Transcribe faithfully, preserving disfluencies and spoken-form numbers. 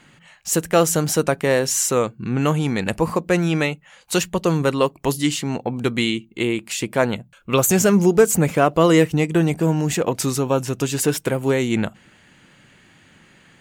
Setkal jsem se také s mnohými nepochopeními, což potom vedlo k pozdějšímu období i k šikaně. Vlastně jsem vůbec nechápal, jak někdo někoho může odsuzovat za to, že se stravuje jinak.